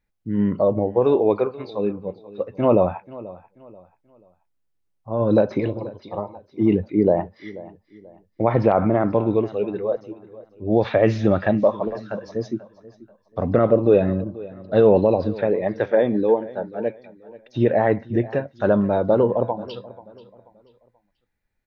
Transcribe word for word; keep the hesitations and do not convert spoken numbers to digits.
امم اه، ما هو برضه هو جاردن صليبي برضه، اتنين ولا واحد؟ اه لا، تقيلة برضه بصراحة، تقيلة تقيلة يعني. واحد زي عبد المنعم برضه جاله صليبي دلوقتي، وهو في عز ما كان بقى خلاص خد اساسي. ربنا برضه يعني. ايوه والله العظيم فعلا، يعني انت فاهم اللي هو انت بقالك كتير قاعد دكة، فلما بقاله اربع ماتشات